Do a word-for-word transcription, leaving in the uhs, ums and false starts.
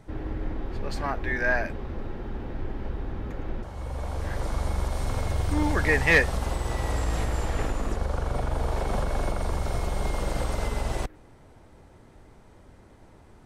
So let's not do that. Ooh, we're getting hit.